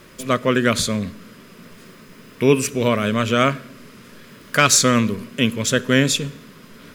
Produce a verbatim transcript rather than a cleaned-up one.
da coligação Todos por Roraima Já, cassando, em consequência,